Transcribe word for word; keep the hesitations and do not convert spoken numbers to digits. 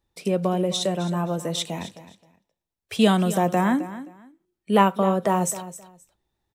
توی بالشته را نوازش کرد. پیانو زدن؟ لقا دست